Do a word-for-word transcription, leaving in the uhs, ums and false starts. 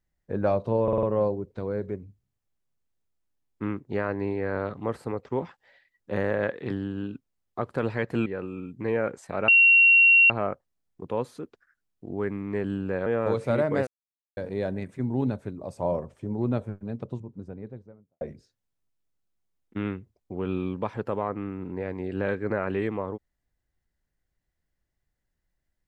العطارة والتوابل. مم. يعني آه، مرسى مطروح، آه، ال... اكتر الحاجات اللي ان هي سعرها متوسط، وان المياه هو فيه سعرها ما كويسه. يعني في مرونة في الأسعار، في مرونة في إن أنت تظبط ميزانيتك زي ما أنت عايز. مم. والبحر طبعا يعني لا غنى عليه، معروف.